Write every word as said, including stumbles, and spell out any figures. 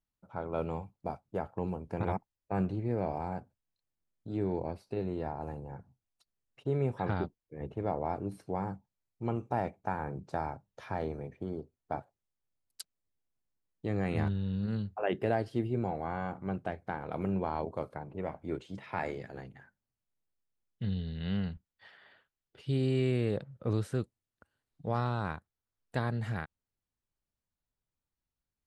พักแล้วเนาะแบบอยากรู้เหมือนกันว่าครับตอนที่พี่แบบว่าอยู่ออสเตรเลียอะไรเงี้ยพี่มีความคิดครับไหนที่แบบว่ารู้สึกว่ามันแตกต่างจากไทยไหมพี่แบบยังไงอือะอะไรมก็ได้ที่พี่มองว่ามันแตกต่างแล้วมันว้าวกับการที่แบบอยู่ที่ไทยอะไรเงี้ยอืมพี่รู้สึกว่าการหา